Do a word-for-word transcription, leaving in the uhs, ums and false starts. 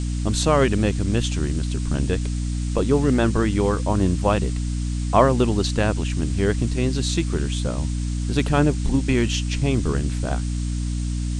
I'm sorry to make a mystery, Mister Prendick, but you'll remember you're uninvited. Our little establishment here contains a secret or so. There's a kind of Bluebeard's chamber, in fact.